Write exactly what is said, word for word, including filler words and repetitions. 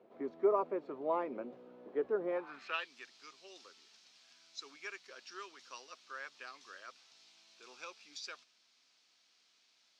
Because good offensive linemen will get their hands inside and get a good hold of you. So we get a, a drill we call up grab, down grab, that'll help you separate.